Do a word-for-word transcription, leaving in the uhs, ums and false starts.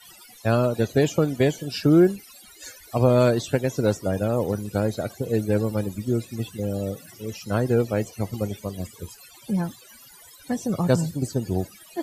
Ja, das wäre schon, wäre schon schön, aber ich vergesse das leider und da ich aktuell selber meine Videos nicht mehr so schneide, weiß ich noch immer nicht, wann was ist. Ja, das ist in Ordnung. Das ist ein bisschen doof.